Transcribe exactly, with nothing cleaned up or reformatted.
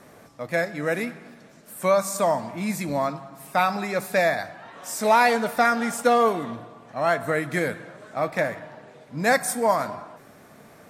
Okay, you ready? First song, easy one, Family Affair. Sly and the Family Stone. All right, very good. Okay, next one.